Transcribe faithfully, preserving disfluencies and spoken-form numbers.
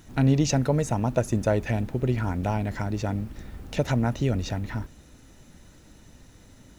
อันนี้ดิฉันก็ไม่สามารถตัดสินใจแทนผู้บริหารได้นะคะดิฉันแค่ทำหน้าที่ของดิฉันค่ะ